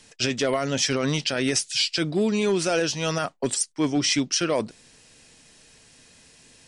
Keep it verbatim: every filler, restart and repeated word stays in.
że działalność rolnicza jest szczególnie uzależniona od wpływu sił przyrody.